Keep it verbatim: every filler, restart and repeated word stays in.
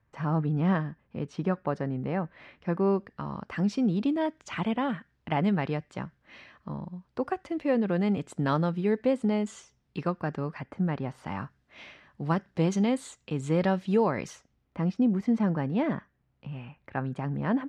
자업이냐? 예, 직역 버전인데요. 결국 어, 당신 일이나 잘해라 라는 말이었죠. 어, 똑같은 표현으로는 It's none of your business. 이것과도 같은 말이었어요. What business is it of yours? 당신이 무슨 상관이야? 예, 그럼 이 장면 한